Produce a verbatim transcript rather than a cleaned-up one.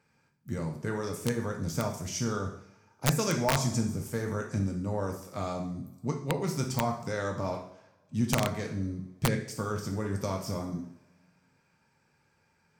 you know, they were the favorite in the South for sure. I still think Washington's the favorite in the North. Um, what, what was the talk there about Utah getting picked first, and what are your thoughts on